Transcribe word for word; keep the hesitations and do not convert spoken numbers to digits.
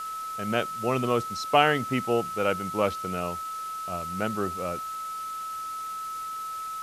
and met one of the most inspiring people that I've been blessed to know, a member of uh,